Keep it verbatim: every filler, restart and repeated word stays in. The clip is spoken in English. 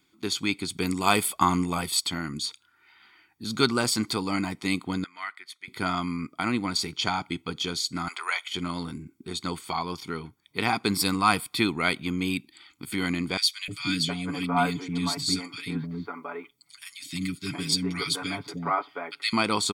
this week has been life on life's terms. It's a good lesson to learn, I think, when the markets become, I don't even want to say choppy, but just non-directional and there's no follow-through. It happens in life too, right? You meet, if you're an investment advisor, you might be introduced to somebody, somebody and you think of them as a prospect. But they might also